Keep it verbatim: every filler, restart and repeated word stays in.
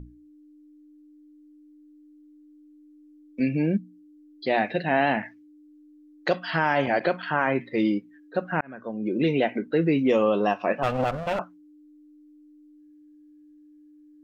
Ừ hứ. Chà, thích ha. Cấp hai hả? Cấp hai thì cấp hai mà còn giữ liên lạc được tới bây giờ là phải thân lắm đó.